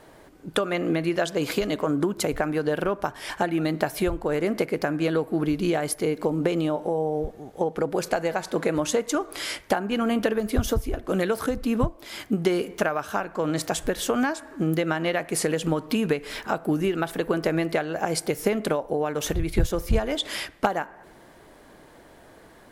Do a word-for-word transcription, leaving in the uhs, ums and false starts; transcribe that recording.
tomen medidas de higiene con ducha y cambio de ropa, alimentación coherente, que también lo cubriría este convenio o, o propuesta de gasto que hemos hecho. También una intervención social con el objetivo de trabajar con estas personas de manera que se les motive a acudir más frecuentemente a este centro o a los servicios sociales para